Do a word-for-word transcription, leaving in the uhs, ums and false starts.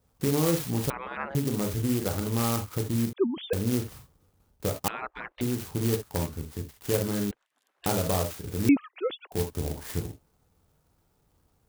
Tinois Musama Madrid Hanma Khatib Shanif the Arctic Hurriyat Conference Chairman Alabas released court of show.